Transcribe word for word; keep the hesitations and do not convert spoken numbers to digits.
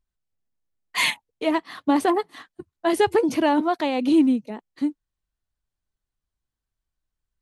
Ya, masa masa penceramah kayak gini, Kak?